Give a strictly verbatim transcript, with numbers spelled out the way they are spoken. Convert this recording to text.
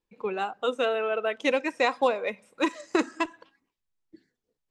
película. O sea, de verdad, quiero que sea jueves.